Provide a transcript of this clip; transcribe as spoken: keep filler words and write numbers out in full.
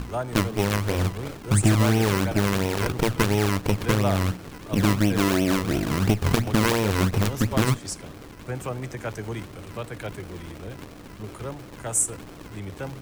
Lani în spațiu fiscal. Pentru anumite categorii, pentru toate categoriile, lucrăm ca să limităm